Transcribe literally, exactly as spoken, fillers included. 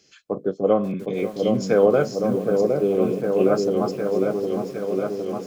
porque fueron, eh, quince horas, quince horas, que, que iba a ser más que horas, más que horas, más